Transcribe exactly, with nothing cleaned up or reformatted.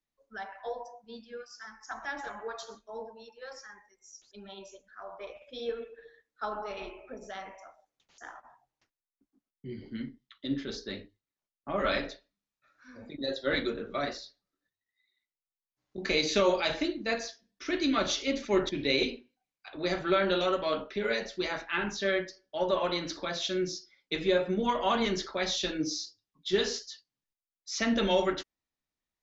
like old videos, and sometimes I'm watching old videos and it's amazing how they feel, how they present themselves. Mm-hmm. Interesting. All right. I think that's very good advice. Okay, so I think that's pretty much it for today. We have learned a lot about Peereds. We have answered all the audience questions. If you have more audience questions, just send them over to